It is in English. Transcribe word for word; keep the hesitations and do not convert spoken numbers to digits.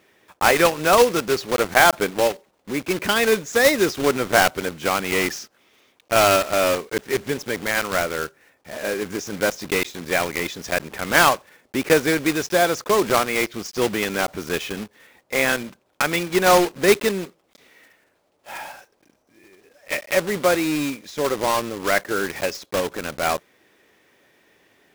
I don't know that this would have happened. Well, we can kind of say this wouldn't have happened if Johnny Ace, uh, uh, if, if Vince McMahon, rather, uh, if this investigation, the allegations hadn't come out, because it would be the status quo. Johnny Ace would still be in that position. And, I mean, you know, they can, everybody sort of on the record has spoken about